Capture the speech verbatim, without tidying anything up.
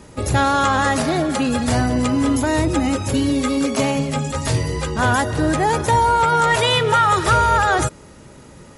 काल विलंबन कीजय आतुर